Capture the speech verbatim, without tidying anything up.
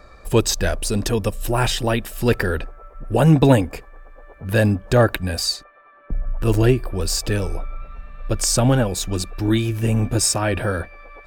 Footsteps until the flashlight flickered. One blink, then darkness. The lake was still, but someone else was breathing beside her,